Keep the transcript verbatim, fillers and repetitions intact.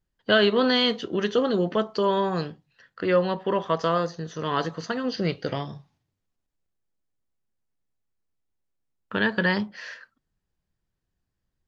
야, 이번에, 저- 우리 저번에 못 봤던 그 영화 보러 가자, 진수랑. 아직 그 상영 중에 있더라. 그래, 그래.